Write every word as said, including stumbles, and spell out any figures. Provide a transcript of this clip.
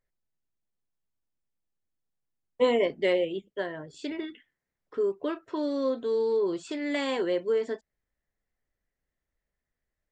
네 네 있어요. 실 그 골프도 실내 외부에서